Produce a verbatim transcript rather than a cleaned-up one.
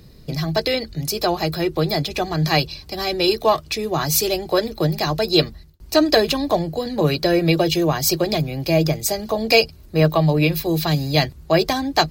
言行不端，唔知道係佢本人出咗問題，定係美國駐華使領館管教不嚴。針對中共官媒對美國駐華使館人員嘅人身攻擊，美國國務院副發言人韋丹特